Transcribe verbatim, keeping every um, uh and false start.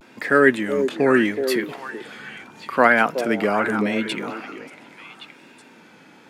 encourage you, implore you to cry out to the God who made you.